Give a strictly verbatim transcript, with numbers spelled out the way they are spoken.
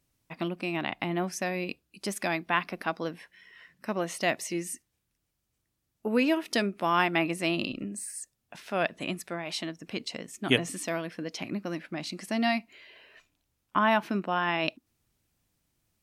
and looking at it, and also just going back a couple of couple of steps is we often buy magazines for the inspiration of the pictures, not yep. necessarily for the technical information. Because I know I often buy